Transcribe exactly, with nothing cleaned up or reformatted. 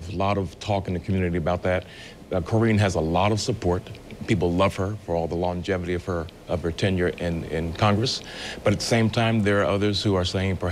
A lot of talk in the community about that. Uh, Corrine has a lot of support. People love her for all the longevity of her of her tenure in, in Congress. But at the same time, there are others who are saying perhaps